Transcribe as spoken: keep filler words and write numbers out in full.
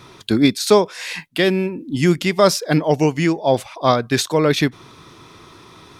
to it. So can you give us an overview of uh, the scholarship